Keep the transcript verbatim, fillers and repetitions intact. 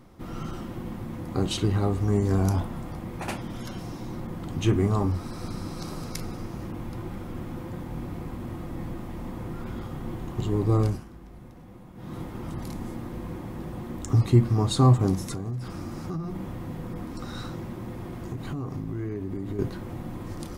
actually have me uh, jibbing on. Because although I'm keeping myself entertained, it can't really be good.